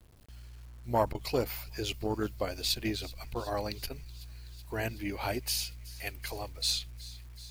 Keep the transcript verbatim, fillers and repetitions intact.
Marble Cliff is bordered by the cities of Upper Arlington, Grandview Heights, and Columbus.